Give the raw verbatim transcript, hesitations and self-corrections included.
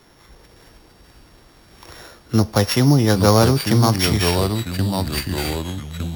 Ну почему я говорю, ты молчишь?